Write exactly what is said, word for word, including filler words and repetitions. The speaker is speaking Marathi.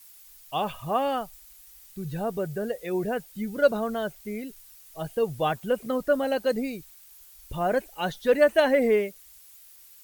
आहा! तुझ्याबद्दल एवढ्या तीव्र भावना असतील असं वाटलंच नव्हतं मला कधी. फारच आश्चर्याचं आहे हे.